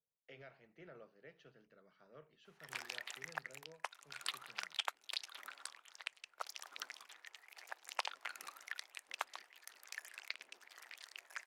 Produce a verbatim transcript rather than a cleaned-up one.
En Argentina los derechos del trabajador y su familia tienen rango constitucional.